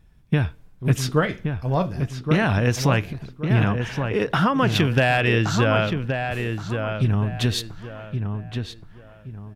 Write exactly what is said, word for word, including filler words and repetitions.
Yeah. Which it's is great. Yeah, I love that. It's great. Yeah, it's like, it's you know, it's like it, how much you know, of that is how uh, much of that is uh, you know just uh, you know just you know